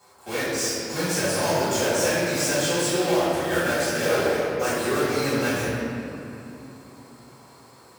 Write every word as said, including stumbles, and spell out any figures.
Quince. Quince has all the jet-setting essentials you'll want for your next getaway, like European linen.